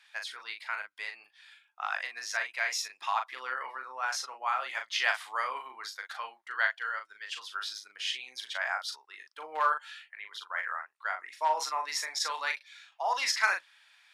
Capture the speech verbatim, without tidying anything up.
that's really kind of been uh, in the zeitgeist and popular over the last little while. You have Jeff Rowe, who was the co-director of The Mitchells versus the Machines, which I absolutely adore, and he was a writer on Gravity Falls and all these things. So, like, all these kind of